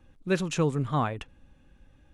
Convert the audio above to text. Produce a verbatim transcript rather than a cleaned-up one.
Little children hide.